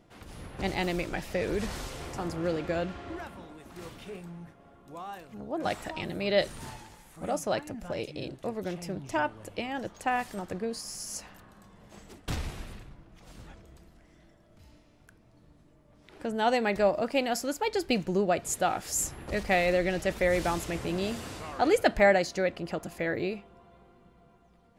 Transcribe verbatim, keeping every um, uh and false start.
and animate my food. Sounds really good. I would like to animate it. I would also like to play an Overgrown Tomb tapped and attack, not the goose. Because now they might go, okay, no, so this might just be blue-white stuffs. Okay, they're gonna Teferi bounce my thingy. At least the Paradise Druid can kill Teferi.